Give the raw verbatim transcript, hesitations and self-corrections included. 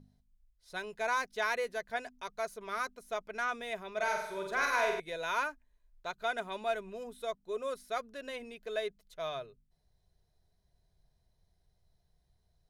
शंकराचार्य जखन अकस्मात् सपनामे हमरा सोझाँ आबि गेलाह तखन हमर मुँहसँ कोनो शब्द नहि निकलैत छल।